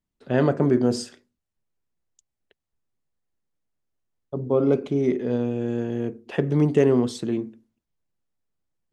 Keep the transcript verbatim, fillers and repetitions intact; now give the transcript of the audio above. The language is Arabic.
ايام ما كان بيمثل. طب بقول لك ايه، أه بتحب مين تاني ممثلين؟